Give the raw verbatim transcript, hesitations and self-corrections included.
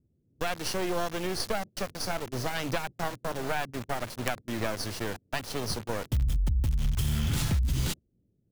Glad to show you all the new stuff. Check us out at design dot com for all the rad new products we got for you guys this year. Thanks for the support.